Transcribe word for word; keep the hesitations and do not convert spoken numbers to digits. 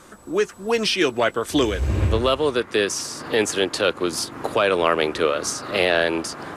with windshield wiper fluid. The level that this incident took was quite alarming to us, and